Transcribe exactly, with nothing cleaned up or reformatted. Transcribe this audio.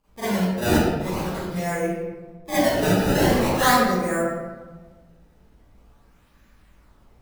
Mary, find the mirror.